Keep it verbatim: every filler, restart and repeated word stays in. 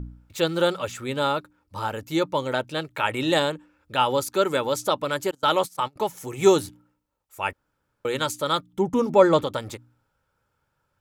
रविचंद्रन अश्विनाक भारतीय पंगडांतल्यान काडिल्ल्यान गावस्कर वेवस्थापनाचेर जालो सामको फुर्योज. फाटल्यान खेळ पळयनासतना तुटून पडलो तो तांचेर.